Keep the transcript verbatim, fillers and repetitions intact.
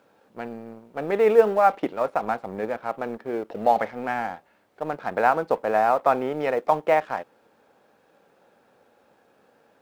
มันมันไม่ได้เรื่องว่าผิดแล้วสามารถสำนึกอะครับมันคือผมมองไปข้างหน้าก็มันผ่านไปแล้วมันจบไปแล้วตอนนี้มีอะไรต้องแก้ไข